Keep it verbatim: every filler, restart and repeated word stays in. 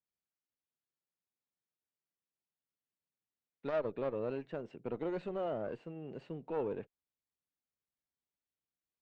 Claro, claro, dale el chance. Pero creo que es una, es un, es un cover.